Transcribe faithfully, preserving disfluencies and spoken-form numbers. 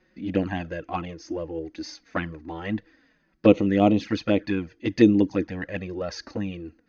you don't have that audience level just frame of mind. But from the audience perspective, it didn't look like they were any less clean